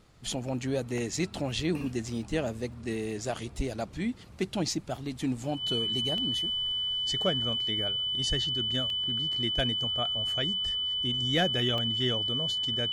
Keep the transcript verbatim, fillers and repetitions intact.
sont vendus à des étrangers ou des dignitaires avec des arrêtés à l'appui. Peut-on ici parler d'une vente légale, monsieur ? C'est quoi une vente légale ? Il s'agit de biens publics, l'État n'étant pas en faillite. Il y a d'ailleurs une vieille ordonnance qui date